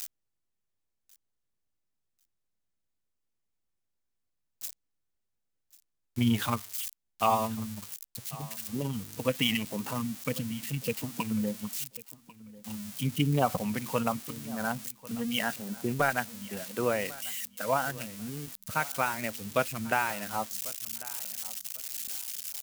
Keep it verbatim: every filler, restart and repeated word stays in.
มีครับอ่าเรื่องปกติเนี่ยผมทำก็จะมีแทบจะทุกวันเลยครับอืมจริงๆเนี่ยผมเป็นคนลำปางอะนะมันจะมีอาหารพื้นบ้านอาหารเหนือด้วยแต่ว่าอาหารภาคกลางเนี่ยผมก็ทำได้นะครับ